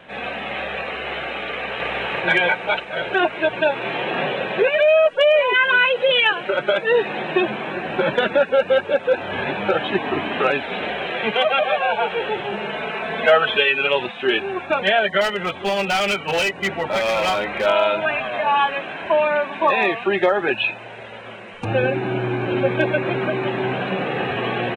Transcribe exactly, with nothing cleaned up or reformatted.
Bad idea. Jesus Christ. Garbage day in the middle of the street. Yeah, the garbage was flowing down into the lake. People were picking oh it up. Oh my God. Oh my God, it's horrible. Hey, free garbage.